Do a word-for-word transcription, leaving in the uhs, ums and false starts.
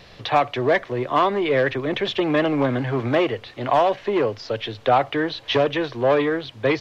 talk directly on the air to interesting men and women who've made it in all fields, such as doctors, judges, lawyers, basic